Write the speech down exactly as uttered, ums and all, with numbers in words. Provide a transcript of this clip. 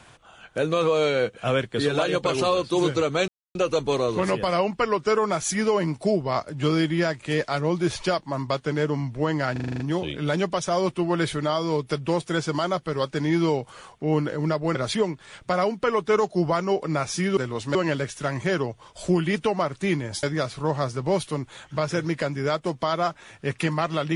Él no, eh, a ver, que y el año pasado tuvo sí. tremenda temporada. Bueno, sí. para un pelotero nacido en Cuba, yo diría que Aroldis Chapman va a tener un buen año. Sí. El año pasado estuvo lesionado dos, tres semanas, pero ha tenido un, una buena relación. Para un pelotero cubano nacido de los medios en el extranjero, Julito Martínez, Medias Rojas de Boston, va a ser mi candidato para eh, quemar la liga.